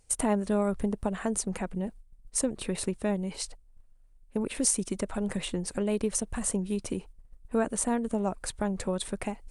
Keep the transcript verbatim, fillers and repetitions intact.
This time the door opened upon a handsome cabinet, sumptuously furnished, in which was seated upon cushions a lady of surpassing beauty, who at the sound of the lock sprang towards Fouquet.